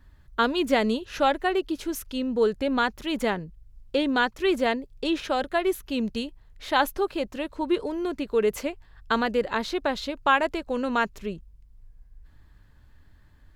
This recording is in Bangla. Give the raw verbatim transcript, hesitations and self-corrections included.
আমি জানি সরকারি কিছু স্কিম বলতে মাতৃযান, এই মাতৃযান এই সরকারি স্কিমটি স্বাস্থ্যক্ষেত্রে খুবই উন্নতি করেছে আমাদের আশেপাশে পাড়াতে কোনো মাতৃ